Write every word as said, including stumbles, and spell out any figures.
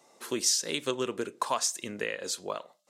Hopefully save a little bit of cost in there as well.